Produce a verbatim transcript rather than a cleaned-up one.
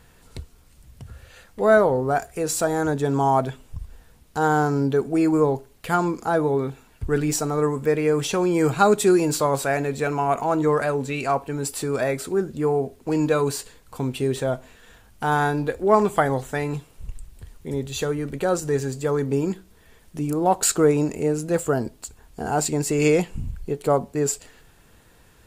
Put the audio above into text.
Well, that is CyanogenMod, and we will come. I will release another video showing you how to install CyanogenMod on your L G Optimus two X with your Windows computer. And one final thing we need to show you, because this is Jelly Bean, the lock screen is different, and as you can see here, it got this